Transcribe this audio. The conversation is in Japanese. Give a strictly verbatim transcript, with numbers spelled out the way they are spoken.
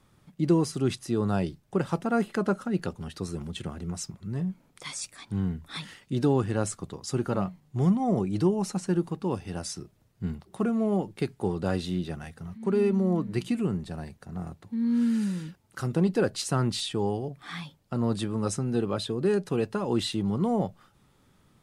移動する必要ない。これ働き方改革の一つでももちろんありますもんね。確かに、うんはい、移動を減らすこと、それから物を移動させることを減らす、うん、これも結構大事じゃないかな。これもできるんじゃないかなと。うん簡単に言ったら地産地消、はい、あの自分が住んでる場所で採れた美味しいものを